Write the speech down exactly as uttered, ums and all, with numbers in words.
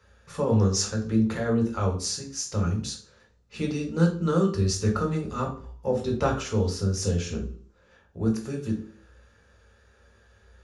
Performance had been carried out six times, he did not notice the coming up of the tactual sensation with vivid